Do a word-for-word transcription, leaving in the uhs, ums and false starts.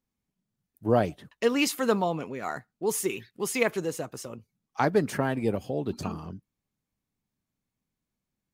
Right. At least for the moment we are. We'll see. We'll see after this episode. I've been trying to get a hold of Tom.